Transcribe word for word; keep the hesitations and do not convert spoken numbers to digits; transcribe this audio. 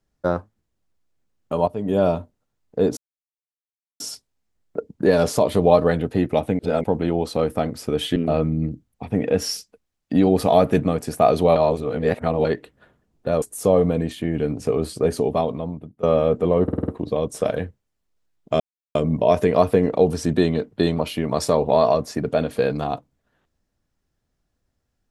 Yeah. Um, I think yeah, it's yeah, such a wide range of people. I think and probably also thanks to the shoot. Mm. Um, I think it's you also I did notice that as well. I was in the kind of like there was so many students. It was they sort of outnumbered the the locals, I'd say. Um, but I think I think obviously being being my student myself, I, I'd see the benefit in that.